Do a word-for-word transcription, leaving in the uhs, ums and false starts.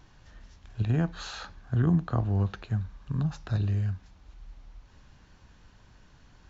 лепс рюмка водки на столе.